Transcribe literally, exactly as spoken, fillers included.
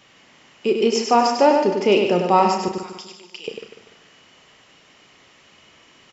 it is faster to take the bus to Kaki Bukit.